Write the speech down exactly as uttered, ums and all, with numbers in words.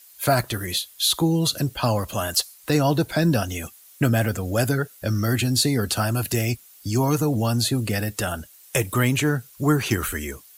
Factories, schools, and power plants, they all depend on you. No matter the weather, emergency, or time of day, you're the ones who get it done. At Grainger, we're here for you